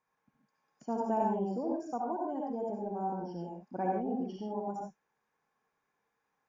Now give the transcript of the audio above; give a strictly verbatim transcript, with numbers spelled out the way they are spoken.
Создание зоны, свободной от ядерного оружия, в районе Ближнего Востока.